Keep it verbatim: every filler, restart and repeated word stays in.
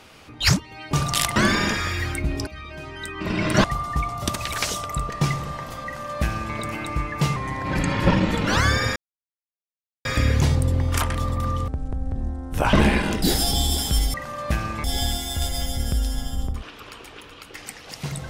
The hands.